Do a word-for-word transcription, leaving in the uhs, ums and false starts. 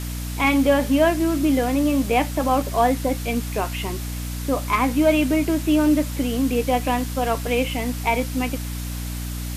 and uh, here we would be learning in depth about all such instructions. So as you are able to see on the screen, data transfer operations, arithmetic